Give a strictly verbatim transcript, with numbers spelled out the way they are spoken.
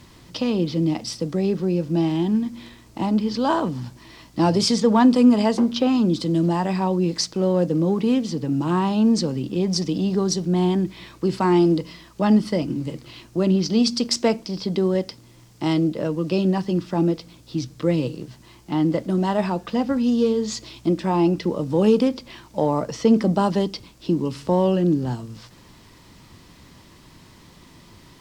Kate, and that's the bravery of man and his love. Now, this is the one thing that hasn't changed, and no matter how we explore the motives or the minds or the ids or the egos of man, we find one thing, that when he's least expected to do it and uh, will gain nothing from it, he's brave. And that no matter how clever he is in trying to avoid it or think above it, he will fall in love.